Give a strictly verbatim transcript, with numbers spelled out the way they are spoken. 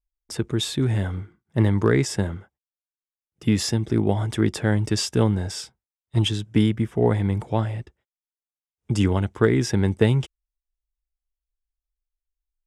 to pursue him and embrace him? Do you simply want to return to stillness and just be before him in quiet? Do you want to praise him and thank him?